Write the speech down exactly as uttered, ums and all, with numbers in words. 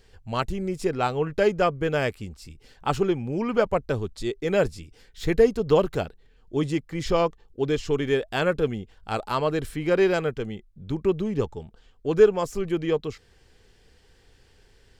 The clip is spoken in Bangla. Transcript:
মাটির নীচে লাঙলটাই দাব্বে না এক ইঞ্চি। আসলে মূল ব্যাপারটা হচ্ছে এনার্জি, সেটাই তো দরকার। ওই যে কৃষক, ওদের শরীরের অ্যানাটমি আর আমাদের ফিগারের অ্যানাটমি দুটো দুই রকম। ওদের মাসল যদি অত